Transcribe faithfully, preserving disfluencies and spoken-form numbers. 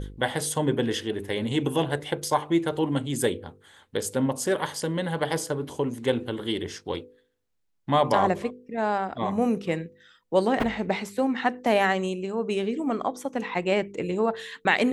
بحس هون ببلش غيرتها، يعني هي بتظلها تحب صاحبتها طول ما هي زيها، بس لما تصير أحسن منها بحسها بدخل في قلبها الغيرة شوي. ما على بعرف. فكرة آه. ممكن. والله انا بحسهم حتى يعني اللي هو بيغيروا من ابسط الحاجات، اللي هو مع ان